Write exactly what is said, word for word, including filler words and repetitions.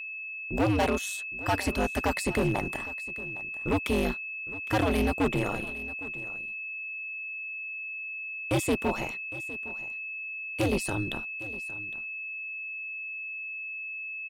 Gummerus kaksituhattakaksikymmentä. Lukija Karoliina Kudioi. Esipuhe. Elisondo.